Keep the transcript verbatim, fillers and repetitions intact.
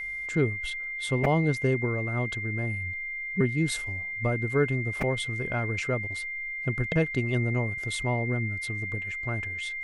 Troops, so long as they were allowed to remain, were useful by diverting the force of the Irish rebels and protecting in the north the small remnants of the British planters.